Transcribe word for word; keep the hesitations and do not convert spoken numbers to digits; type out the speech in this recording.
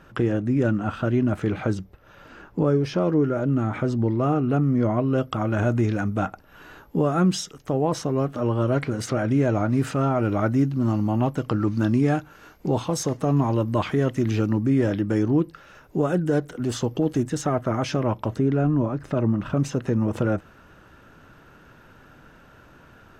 قياديا آخرين في الحزب. ويشار إلى أن حزب الله لم يعلق على هذه الأنباء. وأمس تواصلت الغارات الإسرائيلية العنيفة على العديد من المناطق اللبنانية وخاصة على الضاحية الجنوبية لبيروت، وأدت لسقوط تسعة عشر قتيلا وأكثر من خمسة وثلاثين